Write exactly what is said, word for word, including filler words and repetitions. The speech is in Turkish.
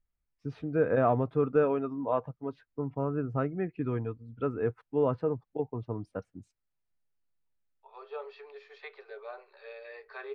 Siz şimdi e, amatörde oynadım, A takıma çıktım falan dediniz. Hangi mevkide oynuyordunuz? Biraz e, futbol açalım, futbol konuşalım isterseniz. Hocam şimdi şu şekilde ben e, kariyer